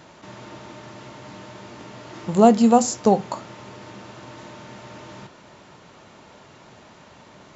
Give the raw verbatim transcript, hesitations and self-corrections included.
владивосток